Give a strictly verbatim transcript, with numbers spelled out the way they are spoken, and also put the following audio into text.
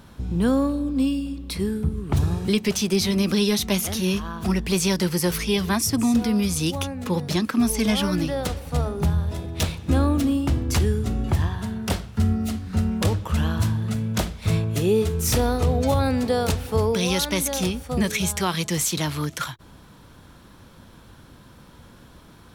Les petits déjeuners Brioche Pasquier ont le plaisir de vous offrir vingt secondes de musique pour bien commencer la journée. Brioche Pasquier, notre histoire est aussi la vôtre.